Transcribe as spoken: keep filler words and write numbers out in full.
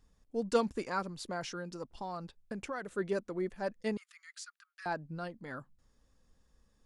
We'll dump the Atom Smasher into the pond and try to forget that we've had anything except a bad nightmare.